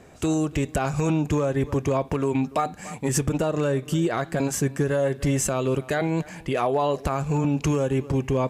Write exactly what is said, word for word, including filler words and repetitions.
Itu di tahun dua ribu dua puluh empat yang sebentar lagi akan segera disalurkan di awal tahun dua ribu dua